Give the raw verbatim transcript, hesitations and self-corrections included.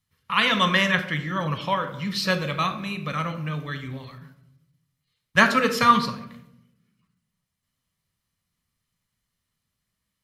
I am a man after your own heart. You've said that about me, but I don't know where you are. That's what it sounds like.